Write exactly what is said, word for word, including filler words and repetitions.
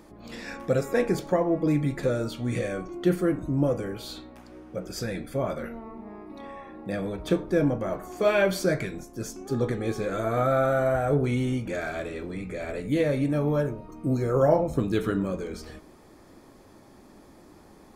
But I think it's probably because we have different mothers, but the same father. Now, it took them about five seconds just to look at me and say, ah, we got it, we got it. Yeah, you know what? We're all from different mothers.